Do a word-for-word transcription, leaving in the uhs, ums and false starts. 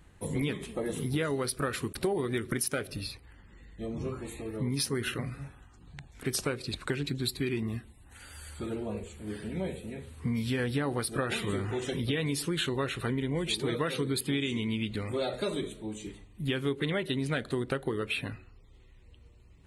Нет, я у вас спрашиваю, кто вы, во-первых, представьтесь. Я уже представлял. Не слышал. Представьтесь, покажите удостоверение. Федор Иванович, вы понимаете, нет? Я, я у вас вы спрашиваю. Я не слышал вашу фамилию, отчество и ваше удостоверение не видел. Вы отказываетесь получить? Я, вы понимаете, я не знаю, кто вы такой вообще.